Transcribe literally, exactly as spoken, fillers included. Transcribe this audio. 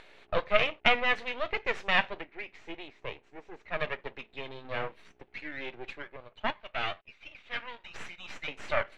Okay? And as we look at this map of the Greek city-states, this is kind of at the beginning of the period which we're going to talk about, you see several of these city-states start